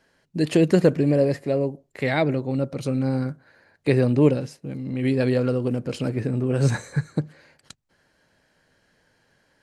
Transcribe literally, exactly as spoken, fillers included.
De hecho, esta es la primera vez que hablo, que hablo con una persona que es de Honduras. En mi vida había hablado con una persona que es de Honduras.